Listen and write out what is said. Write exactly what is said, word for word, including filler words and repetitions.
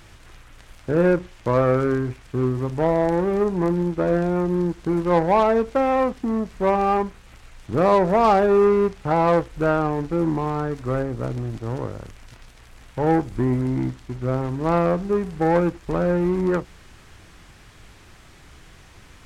It first through the ballroom and then to the White House, and from the White House down to my grave. That means the whore. Oh, beat the drum, lovely boys play.